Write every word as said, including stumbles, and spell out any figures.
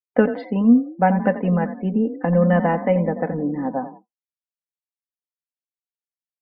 Tots cinc van patir martiri en una data indeterminada.